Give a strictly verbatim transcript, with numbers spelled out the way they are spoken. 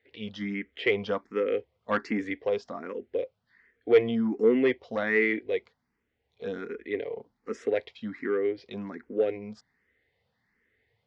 for example change up the Arteezy playstyle, but when you only play like uh, you know a select few heroes in like one,